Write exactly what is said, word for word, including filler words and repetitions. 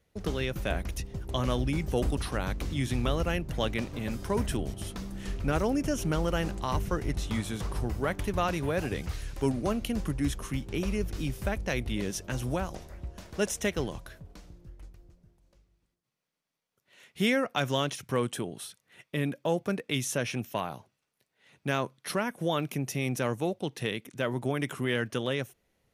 delay effect on a lead vocal track using Melodyne plugin in Pro Tools. Not only does Melodyne offer its users corrective audio editing, but one can produce creative effect ideas as well. Let's take a look. Here I've launched Pro Tools and opened a session file. Now, track one contains our vocal take that we're going to create our delay effect.